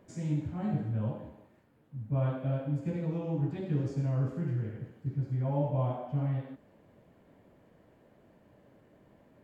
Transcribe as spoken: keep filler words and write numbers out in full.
same kind of milk, but uh, it was getting a little ridiculous in our refrigerator because we all bought giant